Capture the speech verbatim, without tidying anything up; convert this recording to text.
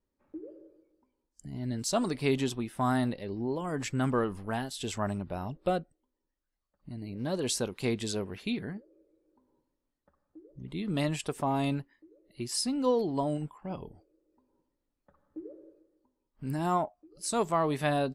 And in some of the cages we find a large number of rats just running about, but in another set of cages over here, we do manage to find a single lone crow. Now, so far we've had